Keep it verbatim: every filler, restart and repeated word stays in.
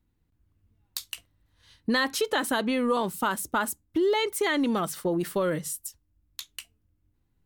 Na cheetah sabi run fast pass plenty animals for we forest.